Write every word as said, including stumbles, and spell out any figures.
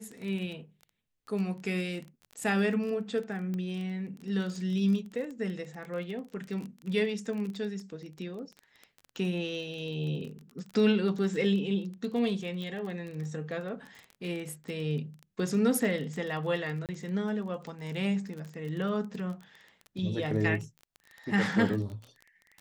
eh, como que saber mucho también los límites del desarrollo, porque yo he visto muchos dispositivos que tú, lo- pues el, el- tú como ingeniero, bueno, en nuestro caso, este, pues uno se, se la vuela, ¿no? Dice, no, le voy a poner esto y va a ser el otro, No y se acá. cree súper poderoso.